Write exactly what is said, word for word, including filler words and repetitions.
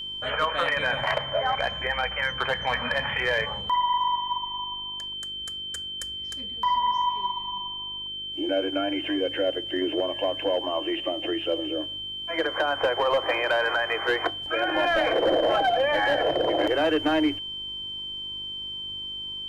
I don't say that. God damn, I can't even protect my N C A. This video is so scary. United ninety-three, that traffic for you is one o'clock, twelve miles eastbound three seven zero. Negative contact, we're looking, United ninety-three. United ninety-three.